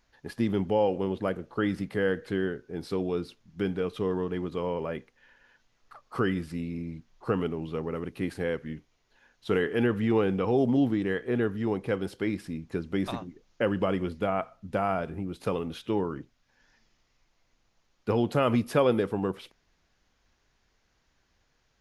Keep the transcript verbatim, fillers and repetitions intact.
And Stephen Baldwin was like a crazy character, and so was Ben Del Toro. They was all like crazy criminals or whatever the case have you. So they're interviewing the whole movie. They're interviewing Kevin Spacey because Uh, basically everybody was di died, and he was telling the story. The whole time he telling it from a